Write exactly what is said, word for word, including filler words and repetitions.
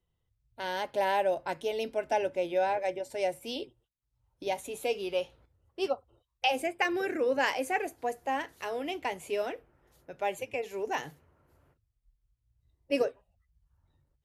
Ah, claro, ¿a quién le importa lo que yo haga? Yo soy así y así seguiré. Digo, esa está muy ruda. Esa respuesta, aún en canción, me parece que es ruda. Digo,